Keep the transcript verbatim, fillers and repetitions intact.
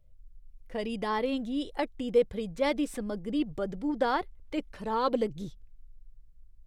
खरीदारें गी हट्टी दे फ्रिज्जै दी समग्गरी बदबूदार ते खराब लग्गी।